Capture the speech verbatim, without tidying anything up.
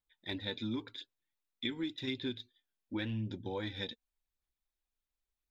and had looked irritated when the boy had